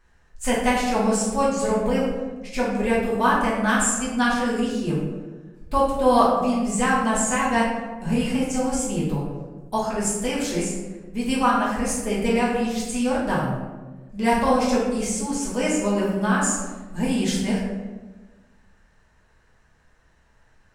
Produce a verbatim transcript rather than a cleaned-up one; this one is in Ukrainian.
Це те, що Господь зробив, щоб врятувати нас від наших гріхів. Тобто Він взяв на себе гріхи цього світу, охрестившись від Івана Хрестителя в річці Йордан, для того, щоб Ісус визволив нас, грішних,